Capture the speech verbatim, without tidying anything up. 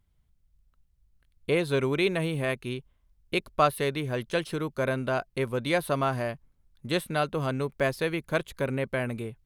ਇਹ ਜ਼ਰੂਰੀ ਨਹੀਂ ਹੈ ਕਿ ਇੱਕ ਪਾਸੇ ਦੀ ਹਲਚਲ ਸ਼ੁਰੂ ਕਰਨ ਦਾ ਇਹ ਵਧੀਆ ਸਮਾਂ ਹੈ, ਜਿਸ ਨਾਲ ਤੁਹਾਨੂੰ ਪੈਸੇ ਵੀ ਖਰਚ ਕਰਨੇ ਪੈਣਗੇ।